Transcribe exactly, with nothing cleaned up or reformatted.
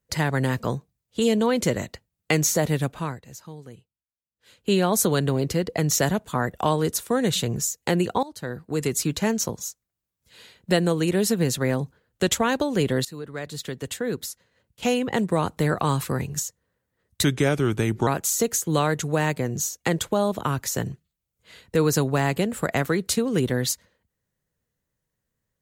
tabernacle, he anointed it and set it apart as holy. He also anointed and set apart all its furnishings and the altar with its utensils. Then the leaders of Israel, the tribal leaders who had registered the troops, came and brought their offerings. Together they brought six large wagons and twelve oxen. There was a wagon for every two leaders,